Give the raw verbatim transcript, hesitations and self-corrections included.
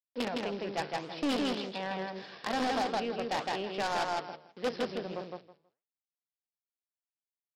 you know, things have definitely changed, and I don't know about you, but that day job, this was even before